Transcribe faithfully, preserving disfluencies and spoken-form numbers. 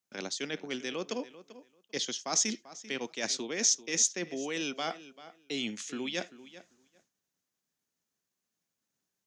relacione con el del otro, eso es fácil, pero que a su vez este vuelva e influya